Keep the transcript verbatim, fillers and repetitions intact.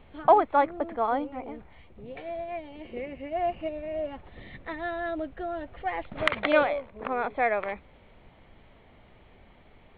Oh, it's like it's going right now. Yeah, I'm gonna crash the. You know what? Hold on, I'll start over.